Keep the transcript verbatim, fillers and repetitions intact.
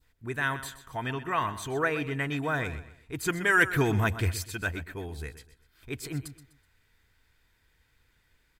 without communal grants or aid in any way. It's a miracle, my guest today calls it. It's in...